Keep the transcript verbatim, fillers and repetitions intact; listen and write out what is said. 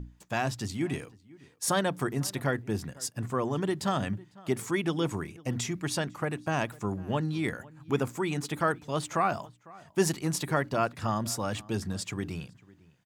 fast as you do. Sign up for Instacart Business, and for a limited time, get free delivery and two percent credit back for one year with a free Instacart Plus trial. Visit instacart dot com slash business to redeem.